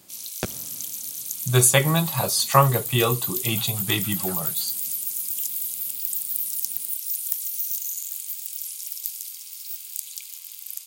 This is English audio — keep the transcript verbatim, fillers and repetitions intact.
The segment has strong appeal to aging baby boomers.